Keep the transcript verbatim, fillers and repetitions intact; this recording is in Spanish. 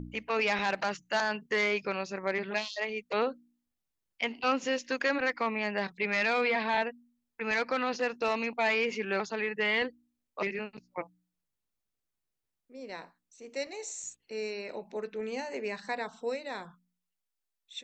tipo viajar bastante y conocer varios lugares y todo. Entonces, ¿tú qué me recomiendas? ¿Primero viajar, primero conocer todo mi país y luego salir de él? ¿O ir de un solo? Mira, si tenés eh, oportunidad de viajar afuera,